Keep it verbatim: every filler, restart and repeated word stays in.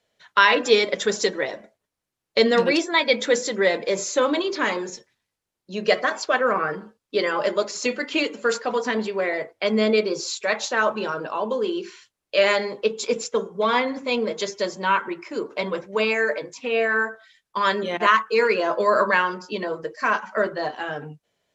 I did a twisted rib. And the mm-hmm. reason I did twisted rib is so many times you get that sweater on, you know, it looks super cute the first couple of times you wear it, and then it is stretched out beyond all belief. And it, it's the one thing that just does not recoup. And with wear and tear on yeah. that area or around, you know, the cuff or the, um,